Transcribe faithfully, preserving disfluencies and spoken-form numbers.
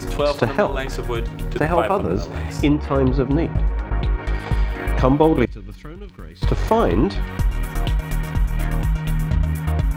to help, of wood to, to help others in times of need. Come boldly to the throne of grace to find